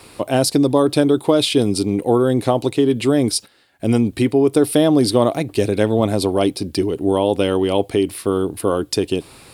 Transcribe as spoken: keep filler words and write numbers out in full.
asking the bartender questions and ordering complicated drinks. And then people with their families going, I get it. Everyone has a right to do it. We're all there. We all paid for, for our ticket.